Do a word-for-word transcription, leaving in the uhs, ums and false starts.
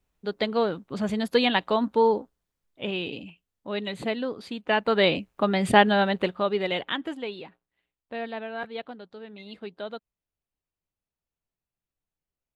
No tengo, o sea, si no estoy en la compu eh, o en el celu, sí trato de comenzar nuevamente el hobby de leer. Antes leía, pero la verdad ya cuando tuve mi hijo y todo,